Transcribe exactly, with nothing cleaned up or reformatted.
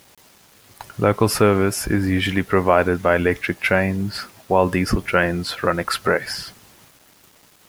Local service is usually provided by electric trains, while diesel trains run express.